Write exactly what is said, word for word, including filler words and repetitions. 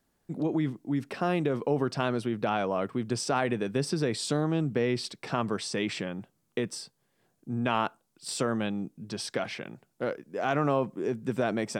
what we've we've kind of, over time as we've dialogued, we've decided that this is a sermon-based conversation. It's not sermon discussion. Uh, I don't know if, if that makes sense.